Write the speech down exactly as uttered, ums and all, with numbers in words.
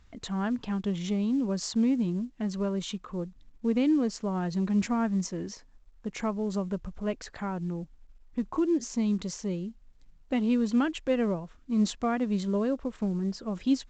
At times Countess Jeanne was smoothing as well as she could, with endless lies and contrivances, the troubles of the perplexed cardinal, who couldn't seem to see that he was much better off, in spite of his loyal performance of his